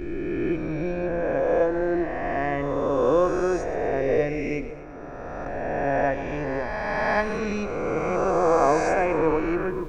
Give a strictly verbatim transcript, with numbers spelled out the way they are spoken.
outside or able to